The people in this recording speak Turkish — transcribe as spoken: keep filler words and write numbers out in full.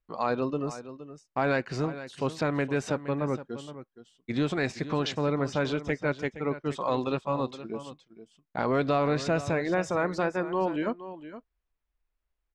Ayrıldınız. Ayrıldınız. Hala kızın Hala kızın sosyal medya sosyal medya hesaplarına hesaplarına bakıyorsun. bakıyorsun. Gidiyorsun eski Gidiyorsun eski konuşmaları, mesajları konuşmaları, tekrar mesajları tekrar tekrar okuyorsun, tekrar anıları okuyorsun, falan anıları falan hatırlıyorsun. hatırlıyorsun. Yani böyle Yani böyle davranışlar davranışlar sergilersen abi zaten sergilersen ne abi zaten oluyor? ne oluyor?